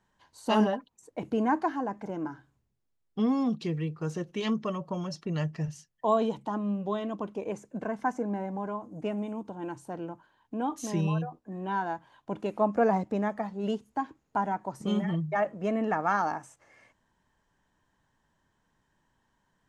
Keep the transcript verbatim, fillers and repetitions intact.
Son Ajá. unas espinacas a la crema. Mmm, qué rico. Hace tiempo no como espinacas. Hoy es tan bueno porque es re fácil, me demoro diez minutos en hacerlo. No me Sí. demoro nada, porque compro las espinacas listas para cocinar, Ujú. ya vienen lavadas.